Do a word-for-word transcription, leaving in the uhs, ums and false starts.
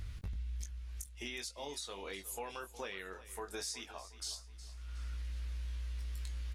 He is also a former player for the Seahawks.